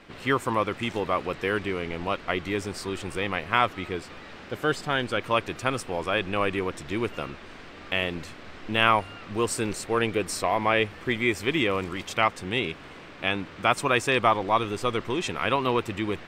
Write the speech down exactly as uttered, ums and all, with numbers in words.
hear from other people about what they're doing and what ideas and solutions they might have, because the first times I collected tennis balls, I had no idea what to do with them. And now Wilson Sporting Goods saw my previous video and reached out to me. And that's what I say about a lot of this other pollution. I don't know what to do with